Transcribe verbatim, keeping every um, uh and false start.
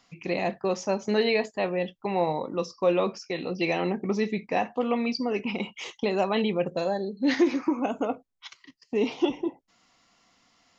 crear cosas. ¿No llegaste a ver como los Colocs que los llegaron a crucificar por lo mismo de que le daban libertad al, al jugador? Sí.